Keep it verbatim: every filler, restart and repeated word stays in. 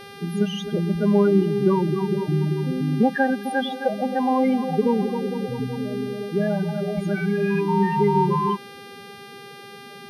За что это мой дом? Мне кажется, что это мой друг. Я забил дверь.